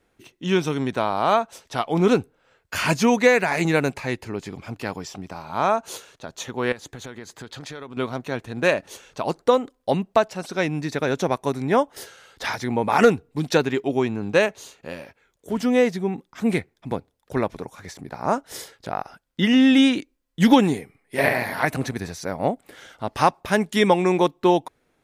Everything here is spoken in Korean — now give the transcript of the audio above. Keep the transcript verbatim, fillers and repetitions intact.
이윤석입니다. 자, 오늘은 가족의 라인이라는 타이틀로 지금 함께하고 있습니다. 자, 최고의 스페셜 게스트 청취자 여러분들과 함께 할 텐데, 자, 어떤 엄빠 찬스가 있는지 제가 여쭤봤거든요. 자, 지금 뭐 많은 문자들이 오고 있는데, 예, 그 중에 지금 한 개 한번 골라보도록 하겠습니다. 자, 일이육오 님. 예, 아이, 당첨이 되셨어요. 아, 밥 한 끼 먹는 것도